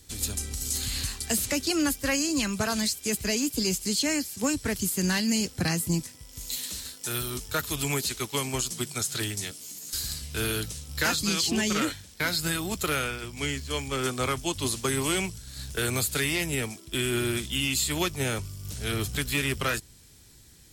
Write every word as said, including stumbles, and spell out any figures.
С каким настроением бараножские строители встречают свой профессиональный праздник? Как вы думаете, какое может быть настроение? Каждое утро, каждое утро мы идем на работу с боевым настроением. И сегодня, в преддверии праздника,